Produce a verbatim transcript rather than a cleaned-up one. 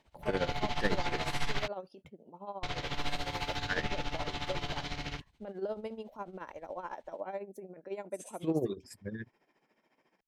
เออถูกใจเฉยคือเราคิดถึงพ่อใช่บ่อยๆจนแบบมันเริ่มไม่มีความหมายแล้วอะแต่ว่าจริงๆมันก็ยังเป็นความรู้สู้สึก